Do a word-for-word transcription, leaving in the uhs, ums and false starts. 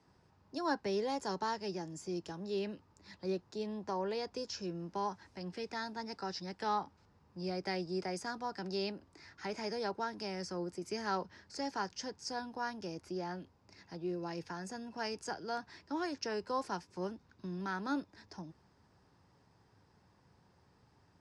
因為俾呢酒吧嘅人士感染。你亦見到呢一啲傳播並非單單一個傳一個，而係第二、第三波感染。喺睇到有關嘅數字之後，需發出相關嘅指引，例如違反新規則啦，咁可以最高罰款五萬蚊同